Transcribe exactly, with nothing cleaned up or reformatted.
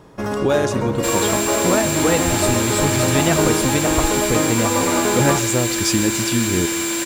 Ouais, c'est le motocross. Ouais, ouais, ils sont, ils sont juste vénères, quoi. Ils sont vénères parce qu'il faut être vénère. Ouais, c'est ça, parce que c'est une attitude. Et...